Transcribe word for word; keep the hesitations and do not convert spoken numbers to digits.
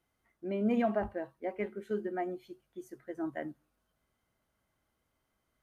Mais n'ayons pas peur, il y a quelque chose de magnifique qui se présente à nous.